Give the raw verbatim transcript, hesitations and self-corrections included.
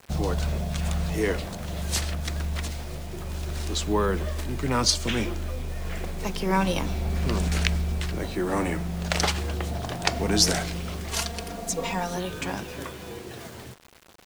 Fort, here. This word, can you pronounce it for me? Vecuronium. Hmm. Vecuronium. What is that? It's a paralytic drug.